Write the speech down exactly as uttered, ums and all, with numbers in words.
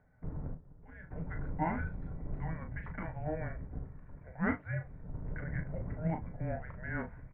When he's hook exposed, so when the fish comes along and grabs him, it's going to get hooked right at the corner of his mouth.